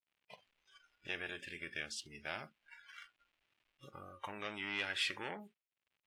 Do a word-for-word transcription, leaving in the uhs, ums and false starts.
예배를 드리게 되었습니다. 어, 건강 유의하시고